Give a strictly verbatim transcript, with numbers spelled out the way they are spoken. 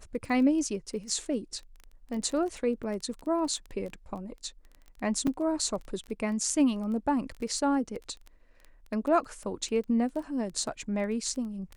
became easier to his feet, and two or three blades of grass appeared upon it, and some grasshoppers began singing on the bank beside it, and Gluck thought he had never heard such merry singing